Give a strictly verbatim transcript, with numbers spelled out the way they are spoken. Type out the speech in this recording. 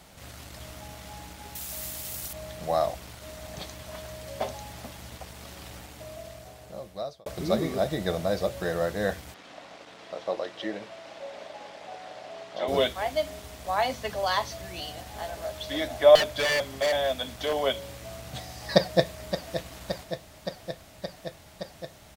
Wow. Oh, glass weapons. I could, I could get a nice upgrade right here. I felt like cheating. Do it. Why, the, why is the glass green? I don't know. Be a goddamn man and do it.